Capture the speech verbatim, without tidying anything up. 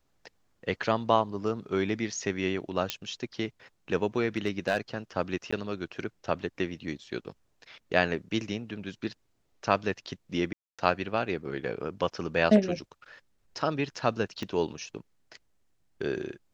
Ekran bağımlılığım öyle bir seviyeye ulaşmıştı ki lavaboya bile giderken tableti yanıma götürüp tabletle video izliyordum. Yani bildiğin dümdüz bir tablet kit diye bir tabir var ya, böyle e, batılı beyaz Evet. çocuk. Tam bir tablet kit olmuştum. Ee,